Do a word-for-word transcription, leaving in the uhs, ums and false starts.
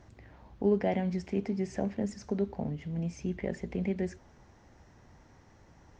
O lugar é um distrito de São Francisco do Conde, município a setenta e dois